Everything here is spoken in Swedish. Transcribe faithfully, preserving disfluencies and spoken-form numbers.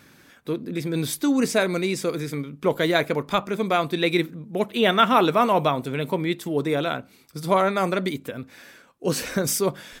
Då liksom en stor ceremoni så liksom plockar Jerka bort pappret från Bounty, lägger bort ena halvan av Bounty, för den kommer ju i två delar. Så tar han den andra biten. Och sen så